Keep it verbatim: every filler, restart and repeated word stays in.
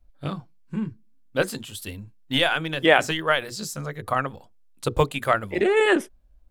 Oh, hmm. That's interesting. Yeah, I mean, I, yeah. so you're right. It just sounds like a carnival. It's a Poke Carnival. It is.